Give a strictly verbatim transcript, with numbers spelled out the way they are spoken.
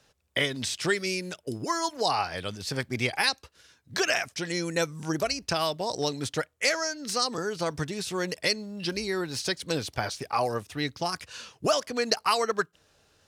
And streaming worldwide on the Civic Media app. Good afternoon, everybody. Tom along Mister Aaron Zommers, our producer and engineer. It is six minutes past the hour of three o'clock. Welcome into hour number